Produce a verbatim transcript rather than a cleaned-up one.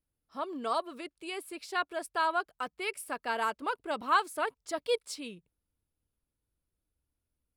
हम नव वित्तीय शिक्षा प्रस्तावक एतेक सकारात्मक प्रभावसँ चकित छी।